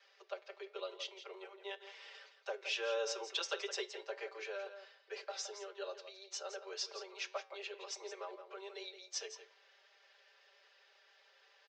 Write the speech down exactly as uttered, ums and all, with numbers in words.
tak takový bilanční pro mě hodně. Takže se občas taky cítím tak, jako že bych asi měl dělat víc, anebo jestli to není špatně, že vlastně nemám úplně nejvíc.